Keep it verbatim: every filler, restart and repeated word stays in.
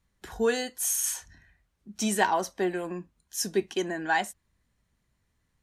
Impuls, diese Ausbildung zu beginnen, weißt du?